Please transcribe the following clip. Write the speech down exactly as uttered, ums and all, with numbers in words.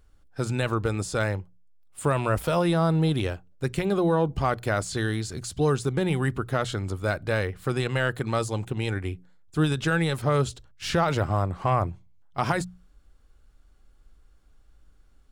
has never been the same. From Rafaelion Media, the King of the World podcast series explores the many repercussions of that day for the American Muslim community through the journey of host Shahjahan Khan, a high